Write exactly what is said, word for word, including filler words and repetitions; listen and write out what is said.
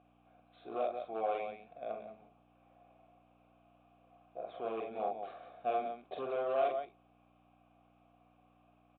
So that's why um, that's why they melt. Um, to the right,